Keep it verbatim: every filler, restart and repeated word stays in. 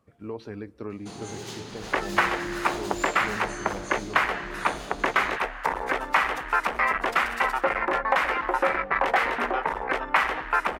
Los electrolitos existen como soluciones sumergibles.